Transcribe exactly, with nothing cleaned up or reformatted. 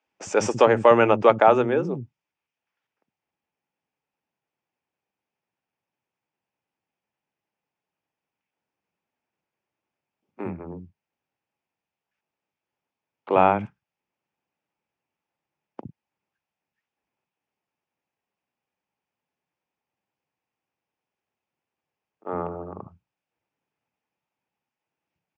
Essa tua reforma é na tua casa mesmo? Uhum. Claro. Ah.